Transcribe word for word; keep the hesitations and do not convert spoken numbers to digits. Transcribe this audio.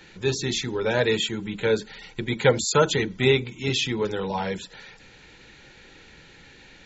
this issue or that issue, because it becomes such a big issue in their lives.